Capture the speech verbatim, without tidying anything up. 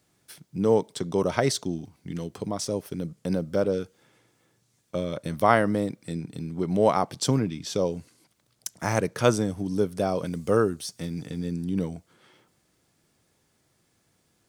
Newark to go to high school, you know, put myself in a in a better uh, environment and, and with more opportunity. So I had a cousin who lived out in the burbs, and and then, you know,